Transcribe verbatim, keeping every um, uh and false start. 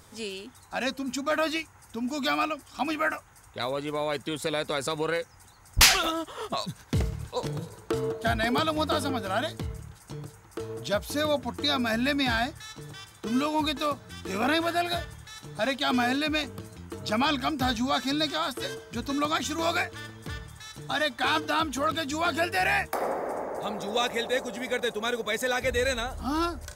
जी। अरे तुम चुप बैठो जी, तुमको क्या मालूम, खामोश बैठो। क्या हुआ जी बाबा, इतनी उससे लाए तो ऐसा बोल रहे? क्या नहीं मालूम होता समझ रहा रे? जब से वो पुट्टिया महल्ले में आए तुम लोगों के तो तेवर ही बदल गए। अरे क्या महल्ले में जमाल कम था जुआ खेलने के वास्ते जो तुम लोग शुरू हो गए? अरे काम धाम छोड़ के जुआ खेलते रहे। हम जुआ खेलते कुछ भी करते, तुम्हारे को पैसे लाके दे रहे ना। हाँ